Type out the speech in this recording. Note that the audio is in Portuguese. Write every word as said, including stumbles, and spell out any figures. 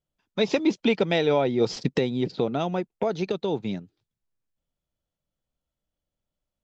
Mas você me explica melhor aí, ó, se tem isso ou não, mas pode ir que eu tô ouvindo.